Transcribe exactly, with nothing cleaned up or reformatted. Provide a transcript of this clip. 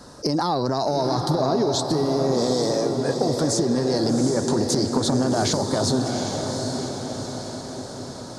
en aura av att vara just eh, offensiv när det gäller miljöpolitik och sådana där saker. Alltså,